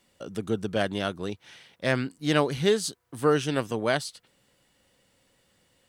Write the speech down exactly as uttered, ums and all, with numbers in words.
The Good, the Bad, and the Ugly. And, you know, his version of the West